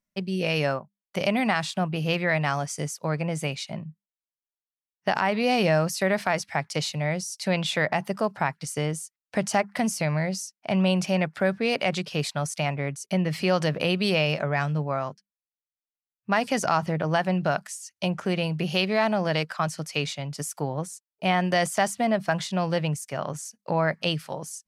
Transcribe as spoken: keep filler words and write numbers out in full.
I B A O, the International Behavior Analysis Organization. The I B A O certifies practitioners to ensure ethical practices, protect consumers, and maintain appropriate educational standards in the field of A B A around the world. Mike has authored eleven books, including Behavior Analytic Consultation to Schools and The Assessment of Functional Living Skills, or A F L S,